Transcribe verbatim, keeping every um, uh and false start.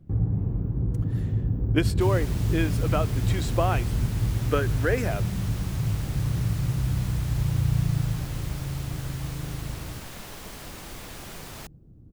This story is about the two spies, but Rahab,